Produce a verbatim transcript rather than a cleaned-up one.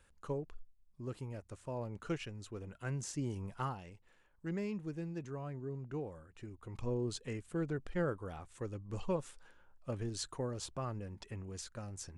Cope, looking at the fallen cushions with an unseeing eye, remained within the drawing-room door to compose a further paragraph for the behoof of his correspondent in Wisconsin.